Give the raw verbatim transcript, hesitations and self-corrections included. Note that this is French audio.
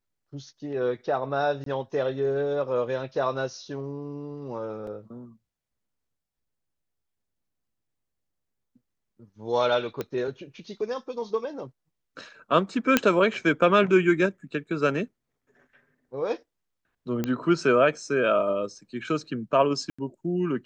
Tout ce qui est euh, karma, vie antérieure, euh, réincarnation, euh, voilà le côté. euh, Tu tu t'y connais un peu dans ce domaine? Un petit peu, je t'avouerai que je fais pas mal de yoga depuis quelques années. Ouais. Donc du coup, c'est vrai que c'est euh, c'est quelque chose qui me parle aussi beaucoup. Le